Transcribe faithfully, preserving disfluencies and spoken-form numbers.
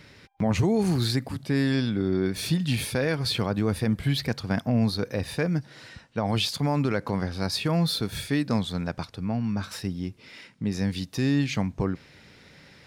Bonjour, vous écoutez le Fil du Fer sur Radio F M plus quatre-vingt-onze F M. L'enregistrement de la conversation se fait dans un appartement marseillais. Mes invités, Jean-Paul